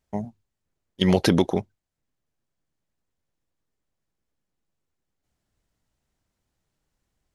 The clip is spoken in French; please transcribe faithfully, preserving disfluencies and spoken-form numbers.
Il montait beaucoup.